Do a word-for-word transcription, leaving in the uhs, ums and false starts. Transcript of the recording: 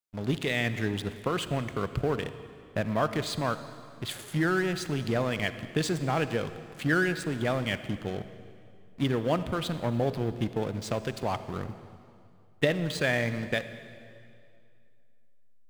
Malika Andrews, the first one to report it, that Marcus Smart is furiously yelling at people. This is not a joke. Furiously yelling at people, either one person or multiple people in the Celtics locker room, then saying that